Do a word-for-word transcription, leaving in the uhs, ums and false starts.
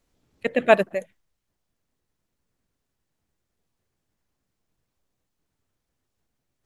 ¿Qué te parece?